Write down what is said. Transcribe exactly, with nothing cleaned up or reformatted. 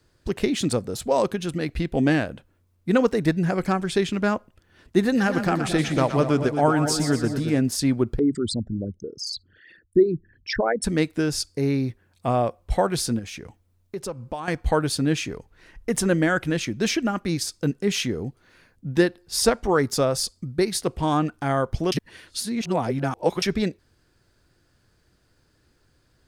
Implications of this? Well, it could just make people mad. You know what they didn't have a conversation about? They didn't have a conversation about whether the R N C or the D N C would pay for something like this. They tried to make this a uh, partisan issue. It's a bipartisan issue. It's an American issue. This should not be an issue that separates us based upon our political.